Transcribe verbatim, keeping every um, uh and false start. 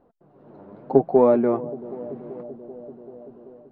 ку ку алле